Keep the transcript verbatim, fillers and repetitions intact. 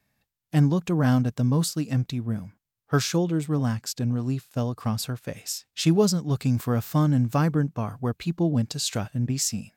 and looked around at the mostly empty room. Her shoulders relaxed and relief fell across her face. She wasn't looking for a fun and vibrant bar where people went to strut and be seen.